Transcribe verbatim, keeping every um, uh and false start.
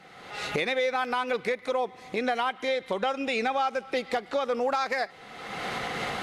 எனவேதான் நாங்கள் கேட்கிறோம், இந்த நாட்டிலே தொடர்ந்து இனவாதத்தை கக்குவதனூடாக